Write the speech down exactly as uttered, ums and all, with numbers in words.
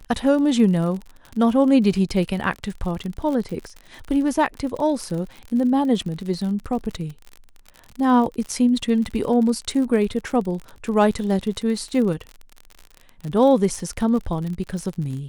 At home, as you know, not only did he take an active part in politics, but he was active also in the management of his own property. Now it seems to him to be almost too great a trouble to write a letter to his steward. And all this has come upon him because of me.